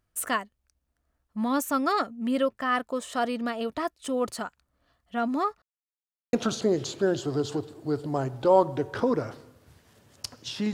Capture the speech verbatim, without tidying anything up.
नमस्कार, मसँग मेरो कारको शरीरमा एउटा चोट छ र म Interesting experience with this with, with my dog Dakota. She